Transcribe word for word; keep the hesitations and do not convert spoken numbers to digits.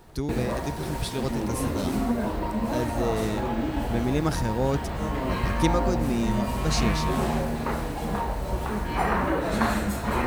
העדיפו פשוט לראות את הסדרה. אז במילים אחרות, הפרקים הקודמים בשיר שלנו.